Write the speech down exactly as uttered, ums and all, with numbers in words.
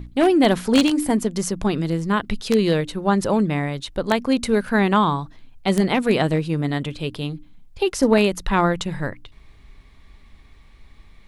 Knowing that a fleeting sense of disappointment is not peculiar to one's own marriage, but likely to occur in all, as in every other human undertaking, takes away its power to hurt.